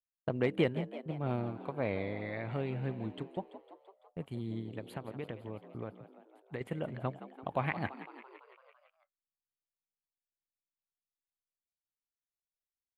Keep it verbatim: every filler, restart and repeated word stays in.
tầm đấy tiền đấy, nhưng mà có vẻ hơi hơi mùi Trung Quốc. Thế thì làm sao mà biết được luật luật đấy chất lượng không? Họ có hãng à?